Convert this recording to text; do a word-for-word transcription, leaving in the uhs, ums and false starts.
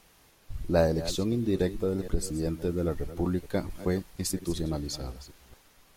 La elección indirecta del Presidente de la República fue institucionalizada.